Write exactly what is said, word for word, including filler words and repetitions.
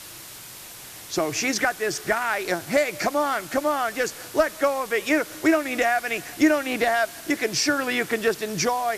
So she's got this guy, uh, hey, come on, come on, just let go of it. You, we don't need to have any, you don't need to have, you can, surely you can just enjoy